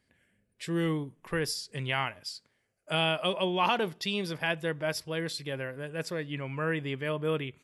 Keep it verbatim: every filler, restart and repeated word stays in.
Drew, Chris, and Giannis. Uh, a, a lot of teams have had their best players together. That, that's why, you know, Murray, the availability